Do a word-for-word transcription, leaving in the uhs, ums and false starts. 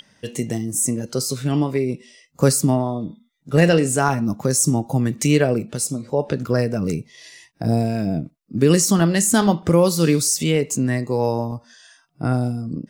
Dirty Dancinga, to su filmovi koje smo gledali zajedno, koje smo komentirali, pa smo ih opet gledali. E, bili su nam ne samo prozori u svijet, nego e,